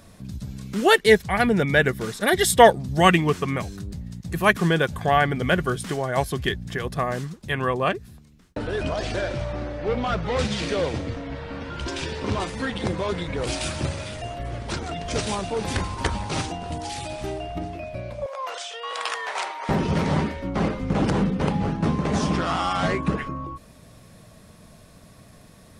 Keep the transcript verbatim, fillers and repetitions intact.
What if I'm in the metaverse and I just start running with the milk? If I commit a crime in the metaverse, do I also get jail time in real life? Hey, like that. Where'd my buggy go? Where'd my freaking buggy go? You took my buggy.